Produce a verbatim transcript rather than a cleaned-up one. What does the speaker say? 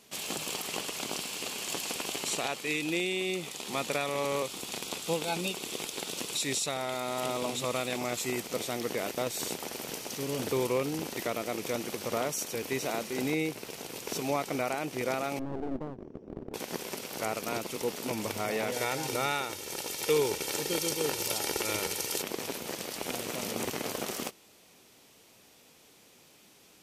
Saat ini material vulkanik sisa longsoran yang masih tersangkut di atas turun turun dikarenakan hujan cukup deras. Jadi saat ini semua kendaraan dilarang melintas karena cukup membahayakan. Nah, tuh, tuh, tuh, tuh. Nah.